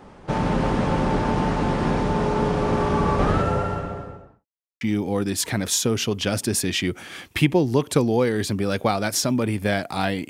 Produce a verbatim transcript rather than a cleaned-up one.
or this kind of social justice issue, people look to lawyers and be like, wow, that's somebody that I